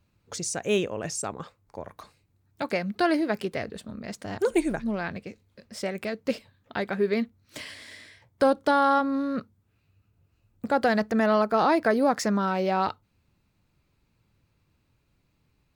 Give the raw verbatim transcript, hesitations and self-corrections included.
ei ole sama korko. Okei, mutta oli hyvä kiteytys mun mielestä. Ja no niin, hyvä. Mulle ainakin selkeytti aika hyvin. Tota, katoin, että meillä alkaa aika juoksemaan ja